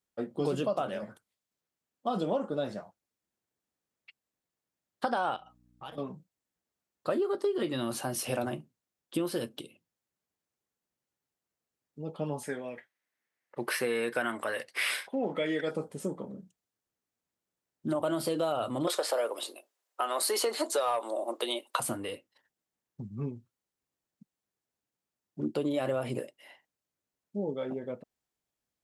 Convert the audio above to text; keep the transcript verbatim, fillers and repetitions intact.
ごじゅっパーセント だよ。あ、じゃあ悪くないじゃん。ただ、あれ、うん、外野型以外での算出減らない？気のせいだっけ？その可能性はある。特性かなんかで。こう外野型ってそうかもね。の可能性が、まあ、もしかしたらあるかもしれない。あの、推薦のやつはもう本当に加算で。うん。本当にあれはひどい。こう外野型。